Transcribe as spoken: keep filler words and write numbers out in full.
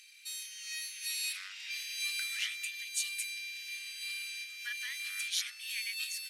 Quand j'étais petite, mon papa n'était jamais à la maison.